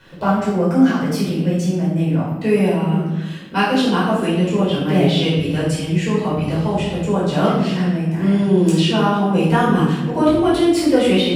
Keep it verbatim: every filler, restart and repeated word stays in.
帮助我更好的去领会经文内容。对啊，马可是马可福音的作者嘛，也是彼得前书和彼得后书的作者，是很伟大。嗯，是啊，很伟大嘛。不过通过这次的学习